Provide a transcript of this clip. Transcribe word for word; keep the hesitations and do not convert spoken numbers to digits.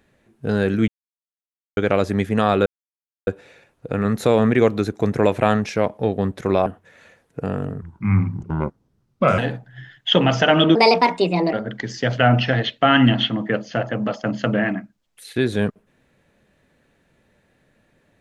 Eh, lui giocherà la semifinale. Eh, non so, non mi ricordo se contro la Francia o contro la... eh, Mm. Beh, insomma, saranno due belle partite allora, perché sia Francia che Spagna sono piazzate abbastanza bene. sì, sì.